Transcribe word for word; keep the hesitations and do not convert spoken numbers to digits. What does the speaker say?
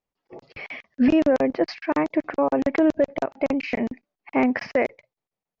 "We were just trying to draw a little bit of attention," Hank said.